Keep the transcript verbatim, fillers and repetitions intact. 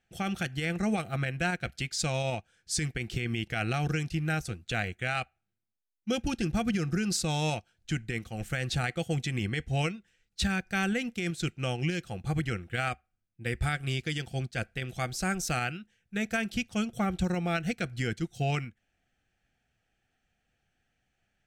ความขัดแย้งระหว่างอแมนดากับจิ๊กซอว์ซึ่งเป็นเคมีการเล่าเรื่องที่น่าสนใจครับเมื่อพูดถึงภาพยนตร์เรื่องซอจุดเด่นของแฟรนไชส์ก็คงจะหนีไม่พ้นฉากการเล่นเกมสุดนองเลือดของภาพยนตร์ครับในภาคนี้ก็ยังคงจัดเต็มความสร้างสรรค์ในการคิดค้นความทรมานให้กับเหยื่อทุกคน